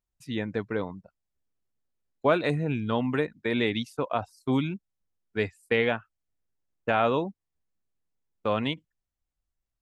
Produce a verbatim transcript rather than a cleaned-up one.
Siguiente pregunta. ¿Cuál es el nombre del erizo azul de Sega? Shadow, Sonic,